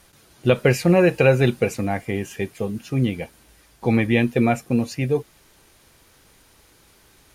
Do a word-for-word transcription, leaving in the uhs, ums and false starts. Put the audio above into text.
La persona detrás del personaje es Edson Zúñiga, comediante más conocido